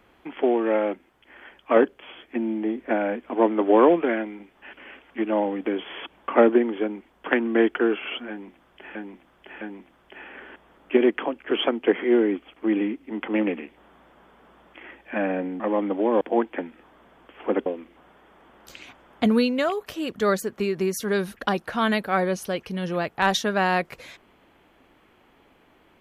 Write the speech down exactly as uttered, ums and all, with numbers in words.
for uh, arts in the uh, around the world, and you know, there's carvings and printmakers and and and Gedi Culture Center here is really in community and around the world important for the world. And we know Cape Dorset, the, these sort of iconic artists like Kinujuak Ashevak,